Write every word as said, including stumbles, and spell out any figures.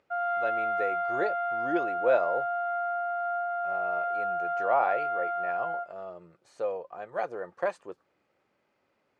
I mean, they grip really well uh, in the dry right now, um, so I'm rather impressed with